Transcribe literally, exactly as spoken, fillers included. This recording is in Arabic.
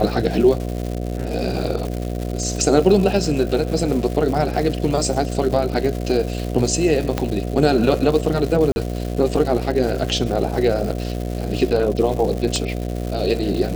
على حاجه حلوه. آه بس, بس انا برضو ملاحظ ان البنات مثلا لما بتفرج معاها على حاجه بتكون مثلا عايزه تتفرج بقى على حاجات رومانسيه يا اما كوميدي، وانا لا, لا بتفرج على ده ولا ده، انا بتفرج على حاجه اكشن، على حاجه يعني كده دراما وادفنشر. آه يعني يعني